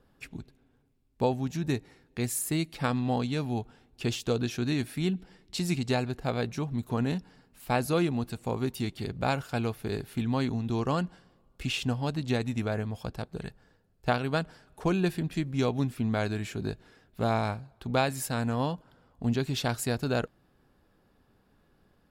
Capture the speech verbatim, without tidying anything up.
بود. با وجود قصه کم‌مایه و کش داده شده فیلم، چیزی که جلب توجه میکنه فضای متفاوتیه که برخلاف فیلم‌های اون دوران پیشنهاد جدیدی برای مخاطب داره. تقریبا کل فیلم توی بیابون فیلم برداری شده و تو بعضی صحنه‌ها اونجا که شخصیت‌ها در